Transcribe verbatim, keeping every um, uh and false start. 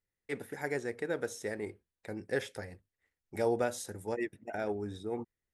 يبقى في حاجة زي كده، بس يعني كان قشطة يعني. جو بقى السرفايف بقى والزوم.